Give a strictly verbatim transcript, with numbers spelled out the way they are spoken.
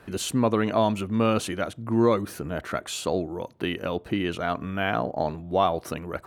The Smothering Arms of Mercy, that's Growth, and their track Soul Rot. The L P is out now on Wild Thing Records.